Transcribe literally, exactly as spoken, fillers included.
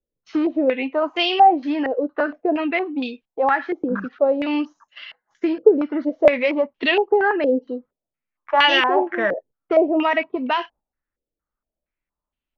Te juro. Então você imagina o tanto que eu não bebi. Eu acho assim, que foi uns cinco litros de cerveja tranquilamente. Então, Caraca! teve uma hora que bateu.